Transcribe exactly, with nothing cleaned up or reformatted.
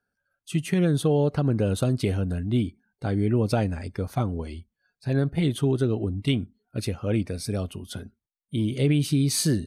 去确认说它们的酸结合能力大约落在哪一个范围，才能配出这个稳定而且合理的饲料组成。以 A B C 四